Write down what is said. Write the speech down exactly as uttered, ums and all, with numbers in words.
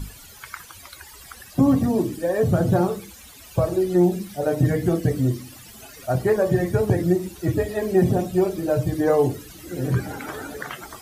Toujours, il y a un sachant parmi nous à la direction technique. Parce que la direction technique était un échantillon de la C E D E A O.